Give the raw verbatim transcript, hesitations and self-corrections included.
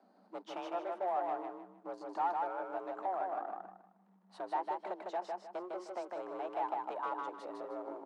The chamber before him was darker than the corridor, so that he could just indistinctly make out the objects in the room.